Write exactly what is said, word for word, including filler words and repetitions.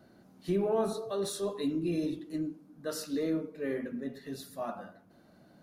He was also engaged in the slave trade with his father.